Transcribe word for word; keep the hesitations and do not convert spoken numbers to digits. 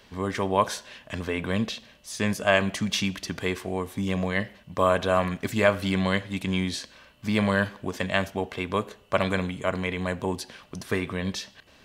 VirtualBox and Vagrant, since I am too cheap to pay for VMware. But um, if you have VMware, you can use VMware with an Ansible playbook, but I'm going to be automating my builds with Vagrant.